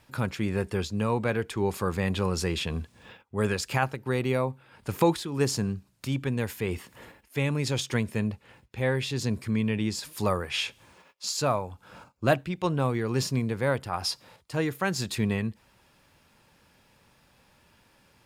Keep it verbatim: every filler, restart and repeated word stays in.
country that there's no better tool for evangelization. Where there's Catholic radio, the folks who listen deepen their faith, families are strengthened, parishes and communities flourish. So, let people know you're listening to Veritas. Tell your friends to tune in.